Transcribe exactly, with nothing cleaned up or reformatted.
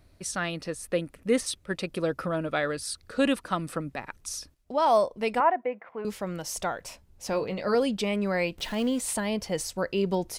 Scientists think this particular coronavirus could have come from bats. Well, they got a big clue from the start. So in early January, Chinese scientists were able